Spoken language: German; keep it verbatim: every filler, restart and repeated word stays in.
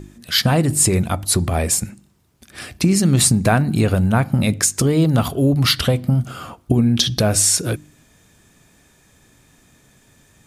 Schneidezähnen abzubeißen. Diese müssen dann ihren Nacken extrem nach oben strecken und das